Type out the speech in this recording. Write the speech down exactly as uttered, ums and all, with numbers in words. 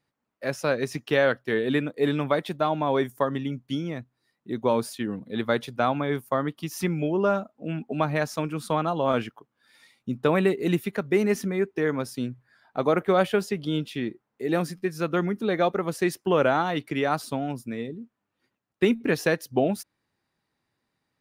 essa, esse character, ele, ele não vai te dar uma waveform limpinha igual o Serum, ele vai te dar uma waveform que simula um, uma reação de um som analógico. Então ele, ele fica bem nesse meio termo, assim. Agora o que eu acho é o seguinte, ele é um sintetizador muito legal para você explorar e criar sons nele. Tem presets bons,